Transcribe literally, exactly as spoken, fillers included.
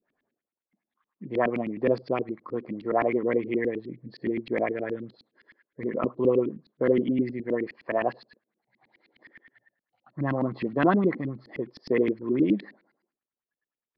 If you have it on your desktop, you click and drag it right here, as you can see, drag items. You upload. It's very easy, very fast. Now, once you're done, you can hit Save Lead.